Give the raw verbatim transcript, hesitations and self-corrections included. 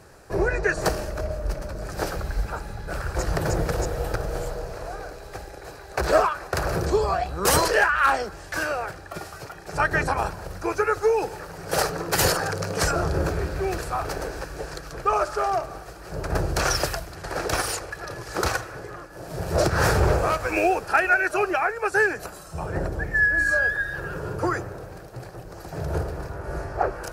Who did this? Sakai-sama, ご助力を。どうした？どうした？もう耐えられそうにありません。